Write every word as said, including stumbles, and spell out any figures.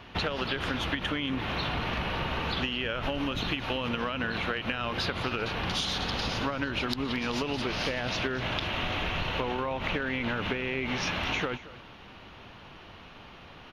Tell the difference between the uh, homeless people and the runners right now, except for the runners are moving a little bit faster, but we're all carrying our bags, trudging.